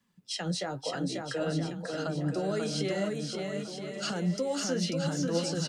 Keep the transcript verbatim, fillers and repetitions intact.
乡下管理跟很多一些很多事情很多事情